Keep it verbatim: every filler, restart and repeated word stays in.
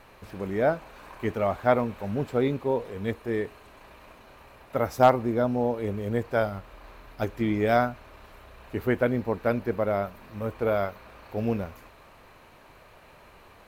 municipalidad, que trabajaron con mucho ahínco en este trazar, digamos, en, en esta actividad que fue tan importante para nuestra comuna.